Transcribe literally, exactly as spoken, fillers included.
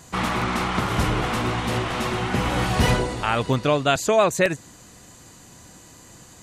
El control de so, el Sergi